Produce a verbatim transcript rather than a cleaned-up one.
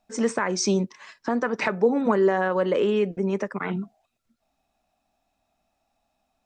لسه عايشين، فانت بتحبهم ولا ولا ايه دنيتك معاهم؟